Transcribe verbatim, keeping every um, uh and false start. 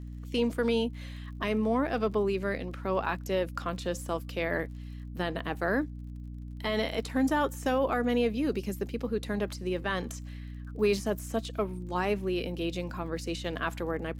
theme for me. I'm more of a believer in proactive, conscious self-care than ever. And it turns out so are many of you, because the people who turned up to the event, we just had such a lively, engaging conversation afterward. And I